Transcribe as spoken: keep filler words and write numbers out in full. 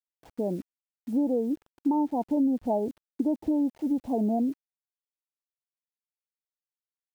जेरै मावसाफोरनिफ्राय गोख्रै सिबिथायमोन।